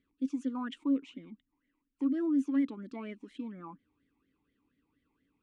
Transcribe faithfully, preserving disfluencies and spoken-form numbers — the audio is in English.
It is a large fortune. The will was read on the day of the funeral.